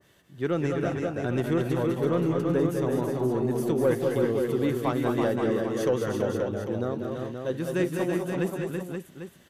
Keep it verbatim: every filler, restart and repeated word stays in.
You don't need that. And if you're tall, you don't need to date someone who needs to wear heels to be finally at your shoulder level, you know? Like just date someone.